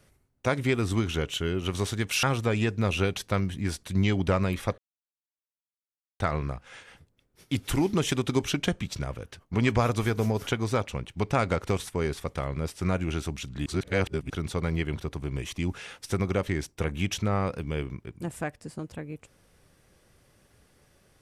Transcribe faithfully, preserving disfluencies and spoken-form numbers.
tak wiele złych rzeczy, że w zasadzie każda jedna rzecz tam jest nieudana i fatalna. I trudno się do tego przyczepić nawet, bo nie bardzo wiadomo od czego zacząć. Bo tak, aktorstwo jest fatalne, scenariusz jest obrzydliwy, kręcone, nie wiem kto to wymyślił, scenografia jest tragiczna. Efekty są tragiczne.